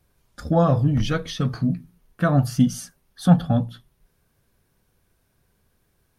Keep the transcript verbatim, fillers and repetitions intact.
trois rue Jacques Chaput, quarante-six, cent trente,